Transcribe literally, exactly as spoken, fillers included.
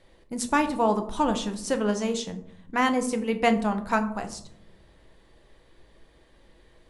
In spite of all the polish of civilization, man is simply bent on conquest.